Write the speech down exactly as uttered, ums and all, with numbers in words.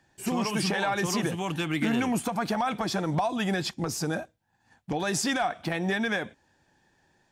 Suruçlu şelalesiyle ünlü Mustafa Kemal Paşa'nın Bal Ligi'ne çıkmasını, dolayısıyla kendilerini ve